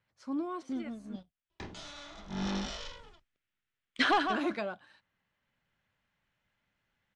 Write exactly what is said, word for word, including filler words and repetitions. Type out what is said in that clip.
その足うんですっうんうん。てないから